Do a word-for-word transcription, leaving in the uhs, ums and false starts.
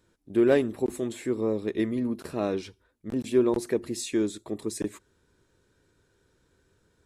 De là une profonde fureur et mille outrages, mille violences capricieuses contre ces fous.